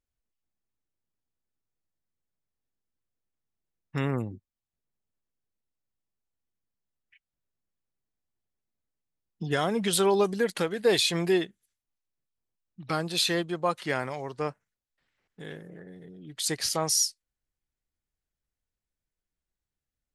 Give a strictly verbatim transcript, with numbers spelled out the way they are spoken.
Hmm. Yani güzel olabilir tabii de şimdi bence şeye bir bak yani orada e, yüksek lisans